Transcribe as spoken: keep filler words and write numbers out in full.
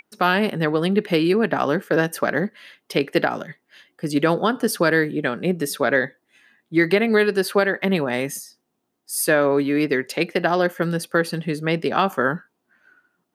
by and they're willing to pay you a dollar for that sweater, take the dollar. Because you don't want the sweater, you don't need the sweater. You're getting rid of the sweater anyways. So you either take the dollar from this person who's made the offer,